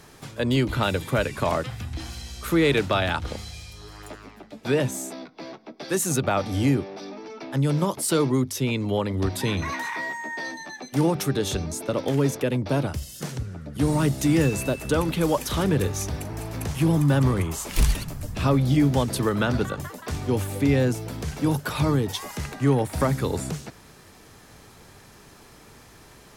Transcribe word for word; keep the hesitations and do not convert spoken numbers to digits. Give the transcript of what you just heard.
a new kind of credit card, created by Apple. This, this is about you and your not-so-routine morning routine. Your traditions that are always getting better. Your ideas that don't care what time it is. Your memories, how you want to remember them. Your fears, your courage, your freckles.